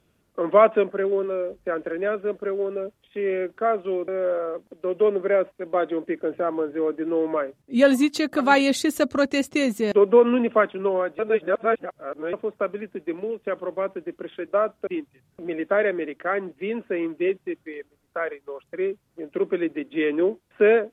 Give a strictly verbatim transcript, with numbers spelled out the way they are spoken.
învață împreună, se antrenează împreună și cazul Dodon vrea să se bage un pic în seamă în ziua din nouă mai. El zice că va ieși să protesteze. Dodon nu ne face nouă agendă. Noi a fost stabilită de mult și aprobată de președinte. Militarii americani vin să învețe pe militarii noștri din trupele de geniu să